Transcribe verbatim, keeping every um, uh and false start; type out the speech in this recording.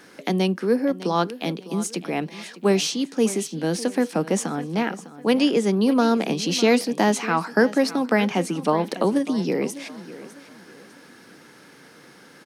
and then grew her blog and Instagram, where she places most of her focus on now. Wendy is a new mom, and she shares with us how her personal brand has evolved over the years.